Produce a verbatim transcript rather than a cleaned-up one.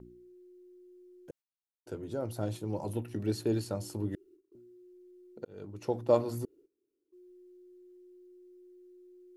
Tabii canım, sen şimdi bu azot gübresi verirsen sıvı gübre, e, bu çok daha hızlı